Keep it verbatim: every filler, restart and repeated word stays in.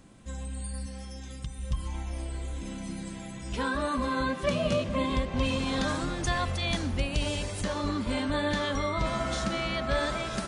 Come on, flyg med mir und auf dem Weg zum Himmel hoch schwebe ich.